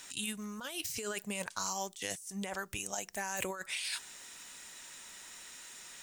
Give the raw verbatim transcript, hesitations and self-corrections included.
you might feel like, man, I'll just never be like that. Or